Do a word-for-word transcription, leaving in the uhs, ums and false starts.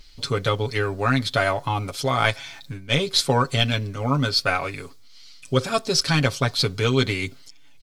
to a double ear wearing style on the fly makes for an enormous value. Without this kind of flexibility,